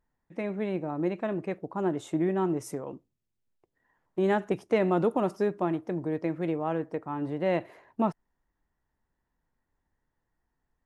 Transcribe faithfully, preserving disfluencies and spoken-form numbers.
グルテンフリーがアメリカでも結構かなり主流なんですよ。になってきて、まあ、どこのスーパーに行ってもグルテンフリーはあるって感じで、まあ